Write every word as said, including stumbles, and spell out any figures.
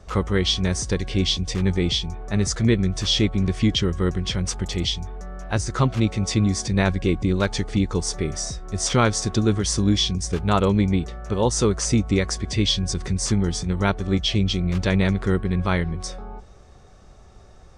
corporation S dedication to innovation and its commitment to shaping the future of urban transportation. As the company continues to navigate the electric vehicle space, it strives to deliver solutions that not only meet, but also exceed the expectations of consumers in a rapidly changing and dynamic urban environment.